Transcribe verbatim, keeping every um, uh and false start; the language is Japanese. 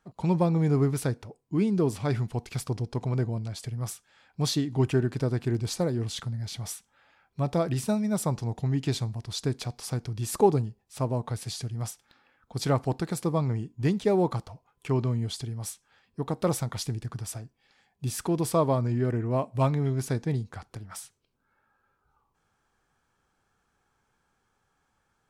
この番組のウェブサイト ウィンドウズ ポッドキャスト ドットコム でご案内しております。もしご協力いただけるでしたらよろしくお願いします。また、リスナーの皆さんとのコミュニケーションの場としてチャットサイト Discord にサーバーを開設しております。こちらはポッドキャスト番組電気屋ウォーカーと共同運用しております。よかったら参加してみてください。Discord サーバーの ユーアールエル は番組ウェブサイトにリンク貼ってあります。